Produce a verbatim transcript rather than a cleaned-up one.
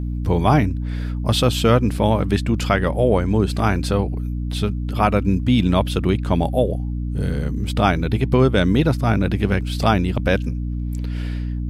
på vejen, og så sørger den for, at hvis du trækker over imod stregen, så, så retter den bilen op, så du ikke kommer over øh, stregen. Og det kan både være midterstregen, og det kan være stregen i rabatten.